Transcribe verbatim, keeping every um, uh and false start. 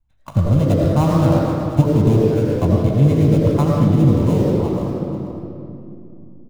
可能那个汤啊，多数都是程序因为这个汤是已经有肉汤，